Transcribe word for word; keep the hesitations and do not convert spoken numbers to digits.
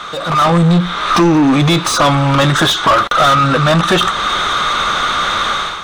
Now we need to edit some manifest part, and manifest